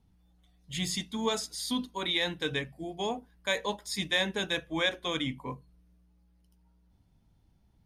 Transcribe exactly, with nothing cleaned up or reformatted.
Ĝi situas sudoriente de Kubo kaj okcidente de Puerto-Riko.